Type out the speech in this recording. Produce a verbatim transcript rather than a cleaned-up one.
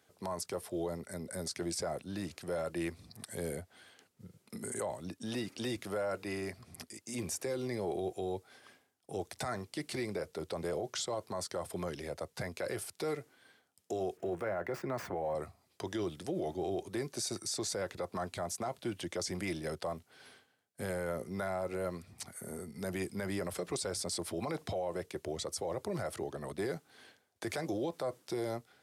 Man ska få en, en, en ska vi säga, likvärdig, eh, ja, lik, likvärdig inställning och, och, och tanke kring detta, utan det är också att man ska få möjlighet att tänka efter och, och väga sina svar på guldvåg. Och det är inte så, så säkert att man kan snabbt uttrycka sin vilja, utan eh, när, eh, när, vi, när vi genomför processen så får man ett par veckor på sig att svara på de här frågorna. Och det, det kan gå åt att eh,